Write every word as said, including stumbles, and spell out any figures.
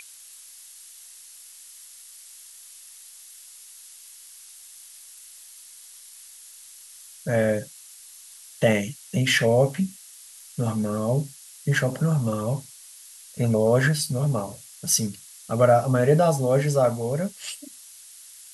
É, tem. Tem shopping normal, tem shopping normal, tem lojas normal. Assim, agora, a maioria das lojas agora